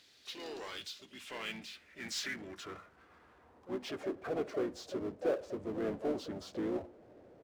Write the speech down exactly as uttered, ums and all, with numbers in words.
chlorides that we find in seawater, which if it penetrates to the depth of the reinforcing steel,